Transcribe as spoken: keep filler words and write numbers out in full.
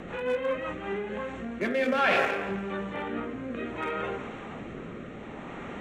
Give me a mic.